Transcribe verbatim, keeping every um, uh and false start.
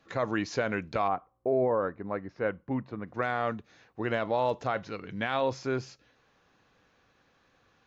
recovery center dot org. And like I said, boots on the ground. We're going to have all types of analysis